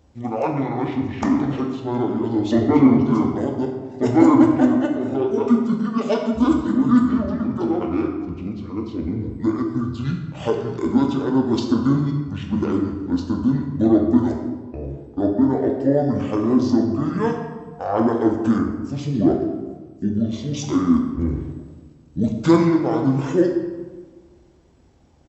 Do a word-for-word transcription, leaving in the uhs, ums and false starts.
من عني وانا ماشي في الشركه مش حاجه اسمها رأي، انا صغير النهارده والله ممكن تديني حد تاني وليه وانت حاجات انت حاجات صغيره، لان دي حقيقه. دلوقتي انا بستدل مش بالعلم، بستدل بربنا. ربنا اقام الحياه الزوجيه على اركان في صوره وبنصوص ايات، واتكلم عن الحب